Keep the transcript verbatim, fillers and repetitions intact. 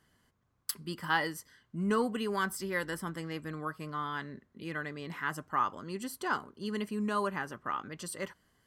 because nobody wants to hear that something they've been working on, you know what I mean, has a problem. You just don't, even if you know it has a problem. It just, it